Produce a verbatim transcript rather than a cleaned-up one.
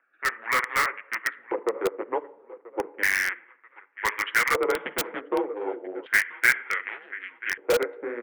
regularla y creo que es importante hacerlo porque cuando se habla de la ética es cierto o, o se intenta, ¿no? Inyectar este